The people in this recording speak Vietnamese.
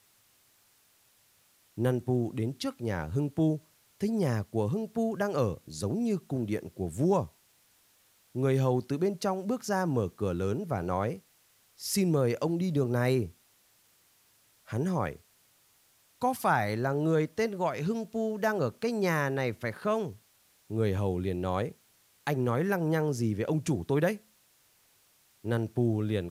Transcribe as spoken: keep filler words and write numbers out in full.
Nan Pu đến trước nhà Hưng Pu, thấy nhà của Hưng Pu đang ở giống như cung điện của vua. Người hầu từ bên trong bước ra mở cửa lớn và nói: "Xin mời ông đi đường này." Hắn hỏi: "Có phải là người tên gọi Hưng Pu đang ở cái nhà này phải không?" Người hầu liền nói: "Anh nói lăng nhăng gì về ông chủ tôi đấy?" Nan Pu liền